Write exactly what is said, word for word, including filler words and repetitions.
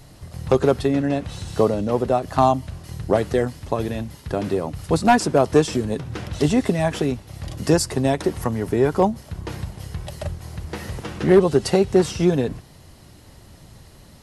Hook it up to the internet, go to Innova dot com, right there, plug it in, done deal. What's nice about this unit is you can actually disconnect it from your vehicle. You're able to take this unit